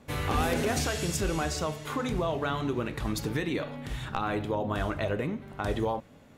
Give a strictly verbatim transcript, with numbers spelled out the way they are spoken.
I guess I consider myself pretty well-rounded when it comes to video. I do all my own editing, I do all